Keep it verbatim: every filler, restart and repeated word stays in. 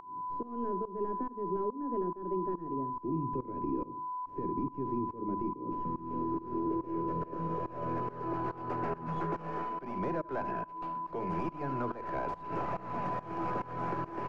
Son las dos de la tarde, es la una de la tarde en Canarias. Punto Radio. Servicios informativos. Primera plana, con Miriam Noblejas.